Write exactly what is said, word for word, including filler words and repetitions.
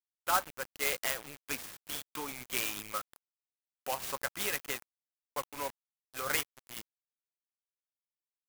perché è un vestito in game. Posso capire che qualcuno lo reputi